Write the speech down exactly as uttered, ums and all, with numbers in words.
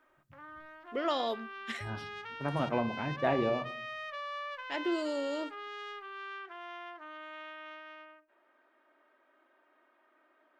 Belum. Nah, kenapa nggak kelompok aja, yo? Aduh.